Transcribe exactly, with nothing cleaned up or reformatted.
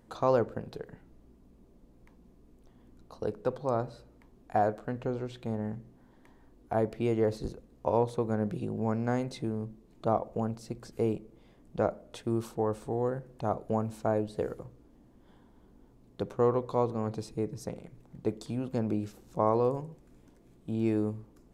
color printer. Click the plus, add printers or scanner. I P address is also going to be one ninety-two dot one sixty-eight dot two forty-four dot one fifty. The protocol is going to stay the same. The queue is going to be follow, you,